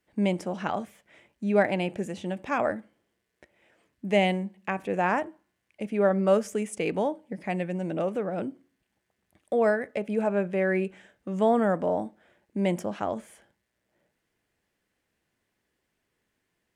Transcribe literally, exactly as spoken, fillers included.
mental health, you are in a position of power. Then after that, if you are mostly stable, you're kind of in the middle of the road. Or if you have a very vulnerable mental health,